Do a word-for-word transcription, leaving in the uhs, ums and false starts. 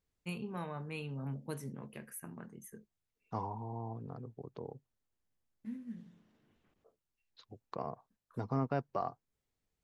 で、今はメインはもう個人のお客様です。ああ、なるほど。うん。そっか。なかなかやっぱ、